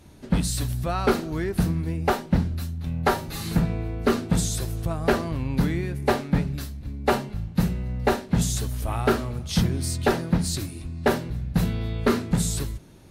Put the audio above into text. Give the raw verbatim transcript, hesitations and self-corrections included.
You're so far away from me. You're so far away from me. You're so far, I just can't see.